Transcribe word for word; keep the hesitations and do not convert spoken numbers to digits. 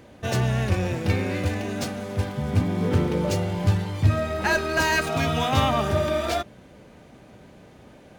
At last we won.